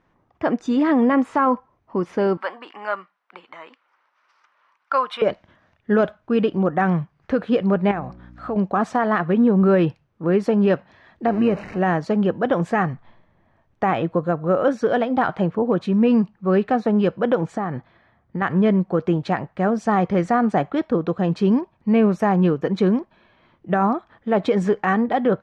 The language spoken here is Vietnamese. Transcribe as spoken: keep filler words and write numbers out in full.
Thậm chí hàng năm sau, hồ sơ vẫn bị ngâm để đấy. Câu chuyện luật quy định một đằng, thực hiện một nẻo không quá xa lạ với nhiều người, với doanh nghiệp, đặc biệt là doanh nghiệp bất động sản. Tại cuộc gặp gỡ giữa lãnh đạo thành phố Hồ Chí Minh với các doanh nghiệp bất động sản, nạn nhân của tình trạng kéo dài thời gian giải quyết thủ tục hành chính nêu ra nhiều dẫn chứng. Đó là chuyện dự án đã được